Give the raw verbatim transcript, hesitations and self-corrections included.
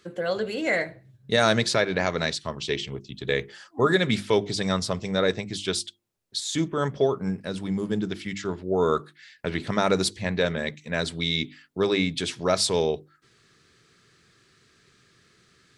I'm thrilled to be here. Yeah, I'm excited to have a nice conversation with you today. We're going to be focusing on something that I think is just super important as we move into the future of work, as we come out of this pandemic, and as we really just wrestle